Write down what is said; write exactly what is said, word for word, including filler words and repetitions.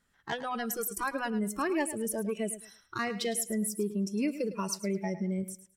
I don't know what I'm supposed to talk about in this podcast episode because I've just been speaking to you for the past forty-five minutes.